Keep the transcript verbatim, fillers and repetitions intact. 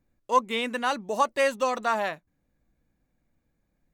ਉਹ ਗੇਂਦ ਨਾਲ ਬਹੁਤ ਤੇਜ਼ ਦੌੜਦਾ ਹੈ!